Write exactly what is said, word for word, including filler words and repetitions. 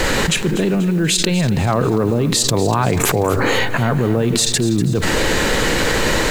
but they don't understand how it relates to life or how it relates to the